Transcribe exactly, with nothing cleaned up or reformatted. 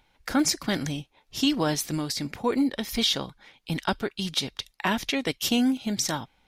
Consequently, he was the most important official in Upper Egypt after the king himself.